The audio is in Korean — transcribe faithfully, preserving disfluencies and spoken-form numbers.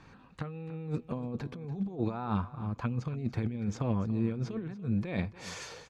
당 어, 대통령 후보가 어, 당선이 되면서 이제 연설을 했는데